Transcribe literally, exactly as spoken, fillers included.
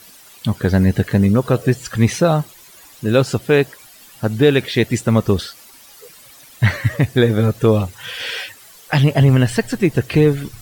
אוקיי, אז אני אתקן, אם לא כרטיס כניסה, ללא ספק, הדלק שהטיס את המטוס. לעבר התואר. אני, אני מנסה קצת להתעכב